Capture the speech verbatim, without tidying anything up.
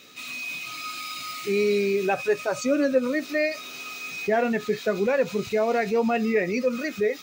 Y las prestaciones del rifle quedaron espectaculares porque ahora quedó más livianito el rifle.